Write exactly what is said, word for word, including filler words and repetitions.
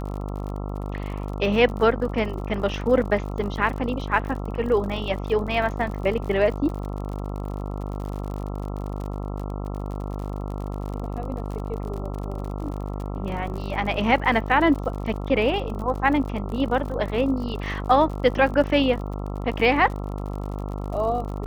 إيهاب برضه كان كان مشهور، بس مش عارفة ليه مش عارفة افتكر له أغنية. في أغنية مثلًا في بالِك دلوقتي؟ باحاول أفتكر له والله. يعني أنا إيهاب أنا فعلًا ف فاكراه إن هو فعلًا كان ليه برضه أغاني آه، تترجى فيّا، فاكراها؟ آه،